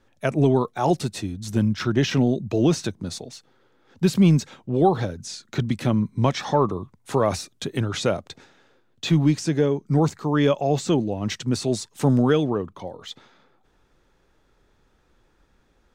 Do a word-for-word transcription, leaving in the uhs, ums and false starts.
at lower altitudes than traditional ballistic missiles. This means warheads could become much harder for us to intercept. Two weeks ago, North Korea also launched missiles from railroad cars.